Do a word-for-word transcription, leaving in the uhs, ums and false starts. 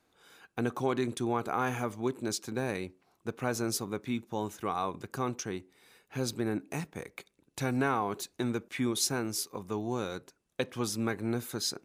And according to what I have witnessed today, the presence of the people throughout the country has been an epic turnout in the pure sense of the word. It was magnificent.